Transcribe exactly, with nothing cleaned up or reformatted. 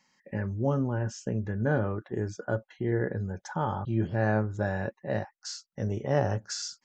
And one last thing to note is up here in the top, you have that X. And the X